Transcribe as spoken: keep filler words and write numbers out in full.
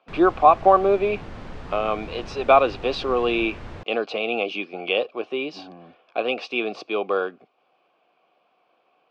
Pure popcorn movie. Um, it's about as viscerally entertaining as you can get with these. Mm-hmm. I think Steven Spielberg